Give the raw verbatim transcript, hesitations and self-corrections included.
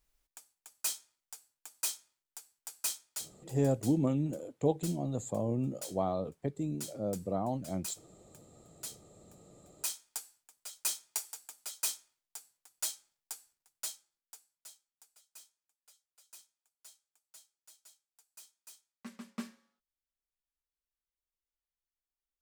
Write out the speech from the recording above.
Haired woman talking on the phone while petting a brown and